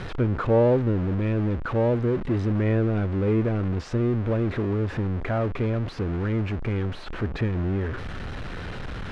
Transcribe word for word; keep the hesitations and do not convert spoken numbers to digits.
It's been called, and the man that called it is a man I've laid on the same blanket with in cow camps and ranger camps for ten years.